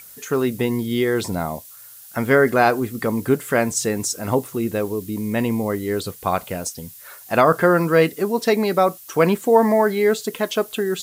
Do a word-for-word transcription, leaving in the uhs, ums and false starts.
literally been years now. I'm very glad we've become good friends since, and hopefully there will be many more years of podcasting. At our current rate, it will take me about twenty-four more years to catch up to your